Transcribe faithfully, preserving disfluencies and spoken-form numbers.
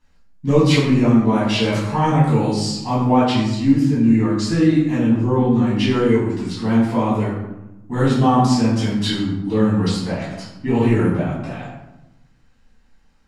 Notes from the Young Black Chef chronicles Ogwuachi's youth in New York City and in rural Nigeria with his grandfather, where his mom sent him to learn respect. You'll hear about that.